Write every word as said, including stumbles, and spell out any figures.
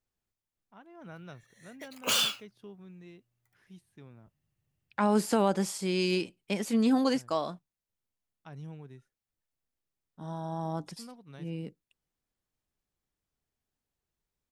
あれは何なんですか？なんであんな毎回長文で不必要な。あ、嘘、私、え、それ日本語ですはい。か？あ、日本語です。ああー、私、そんなことないですか？